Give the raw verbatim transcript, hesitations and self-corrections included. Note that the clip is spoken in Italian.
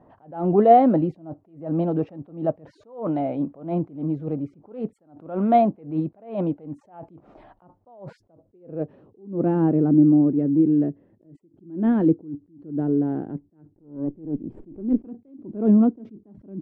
Ad Angoulême, lì sono attese almeno duecentomila persone, imponenti le misure di sicurezza naturalmente, dei premi pensati apposta per onorare la memoria del eh, settimanale colpito dall'attacco terroristico. Nel frattempo però in un'altra città francese